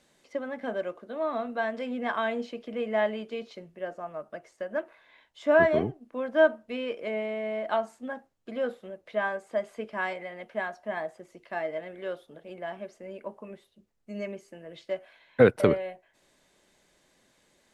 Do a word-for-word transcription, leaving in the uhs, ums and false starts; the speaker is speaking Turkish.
Kitabına kadar okudum ama bence yine aynı şekilde ilerleyeceği için biraz anlatmak istedim. Hı hı. Şöyle burada bir e, aslında biliyorsunuz prenses hikayelerini, prens prenses hikayelerini biliyorsundur. İlla hepsini okumuşsun, dinlemişsindir işte. Evet tabii. E,